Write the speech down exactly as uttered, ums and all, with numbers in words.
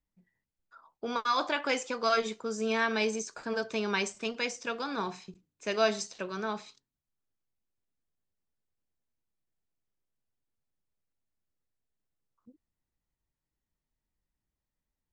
Uma outra coisa que eu gosto de cozinhar, mas isso quando eu tenho mais tempo, é estrogonofe. Você gosta de estrogonofe?